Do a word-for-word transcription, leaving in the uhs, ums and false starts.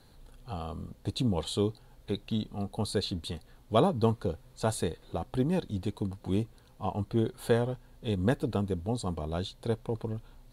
euh, petits morceaux et qui on, qu'on sèche bien. Voilà, donc ça c'est la première idée que vous pouvez, euh, on peut faire et mettre dans des bons emballages très propres